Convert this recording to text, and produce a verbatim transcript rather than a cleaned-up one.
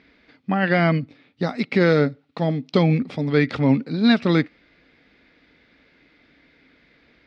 Maar uh, ja, ik uh, kwam Toon van de week gewoon letterlijk